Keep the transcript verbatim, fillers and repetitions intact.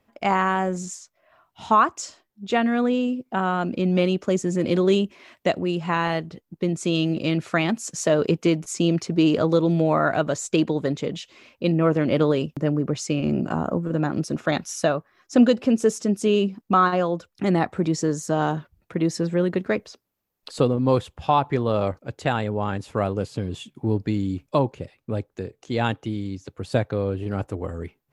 as hot generally um, in many places in Italy that we had been seeing in France. So it did seem to be a little more of a stable vintage in northern Italy than we were seeing uh, over the mountains in France. So some good consistency, mild, and that produces uh, produces really good grapes. So the most popular Italian wines for our listeners will be okay, like the Chiantis, the Proseccos. You don't have to worry.